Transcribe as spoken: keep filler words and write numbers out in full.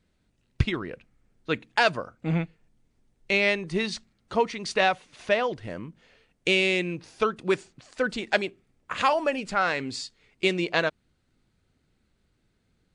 period. Like, ever. Mm-hmm. And his coaching staff failed him in thir- with thirteen. I mean, how many times in the N F L